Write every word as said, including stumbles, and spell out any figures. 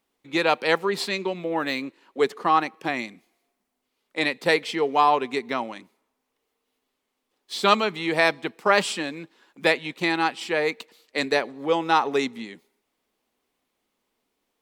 get up every single morning with chronic pain, and it takes you a while to get going. Some of you have depression that you cannot shake and that will not leave you.